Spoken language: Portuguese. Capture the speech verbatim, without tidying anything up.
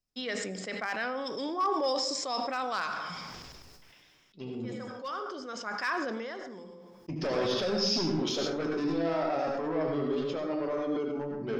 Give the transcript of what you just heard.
E assim, separar um, um almoço só pra lá. Hum. E são quantos na sua casa mesmo? Então, a gente está em cinco, só que vai ter a, a, provavelmente a namorada do meu irmão, meu,